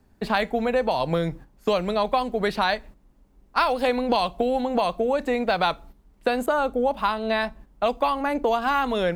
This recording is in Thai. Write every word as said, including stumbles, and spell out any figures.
ใช้กูไม่ได้บอกมึงส่วนมึงเอากล้องกูไปใช้อ้าวโอเคมึงบอกกูมึงบอกกูว่าจริงแต่แบบเซนเซอร์กูว่าพังไงแล้วกล้องแม่งตัวห้าหมื่น